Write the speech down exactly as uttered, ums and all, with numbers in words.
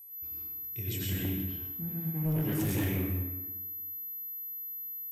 is dreamed. Everything